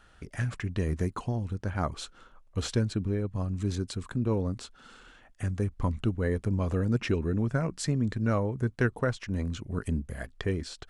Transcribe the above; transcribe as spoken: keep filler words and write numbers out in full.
After day, they called at the house, ostensibly upon visits of condolence, and they pumped away at the mother and the children without seeming to know that their questionings were in bad taste.